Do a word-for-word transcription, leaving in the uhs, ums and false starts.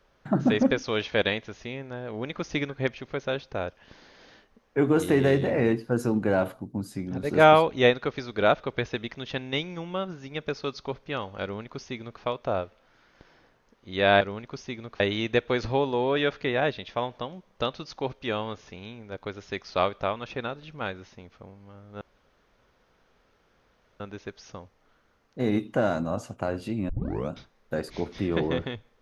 Seis pessoas diferentes, assim, né? O único signo que repetiu foi Sagitário. Eu gostei da E ideia de fazer um gráfico com é signos das legal. pessoas. E aí no que eu fiz o gráfico, eu percebi que não tinha nenhumazinha pessoa de Escorpião. Era o único signo que faltava. E aí era o único signo que... Aí depois rolou e eu fiquei, ai, gente, falam tão, tanto de Escorpião, assim, da coisa sexual e tal. Não achei nada demais, assim. Foi uma, uma decepção. Eita, nossa, tadinha da escorpioa.